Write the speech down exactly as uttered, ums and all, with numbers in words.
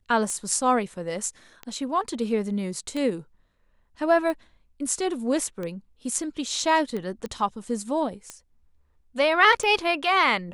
Alice was sorry for this, as she wanted to hear the news too. However, instead of whispering, he simply shouted at the top of his voice. "They're at it again!